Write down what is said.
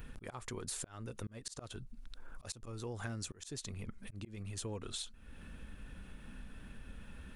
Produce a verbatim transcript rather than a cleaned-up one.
We afterwards found that the mate stuttered. I suppose all hands were assisting him and giving his orders.